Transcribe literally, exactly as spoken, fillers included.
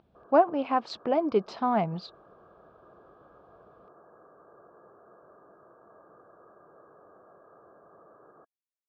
Won't we have splendid times?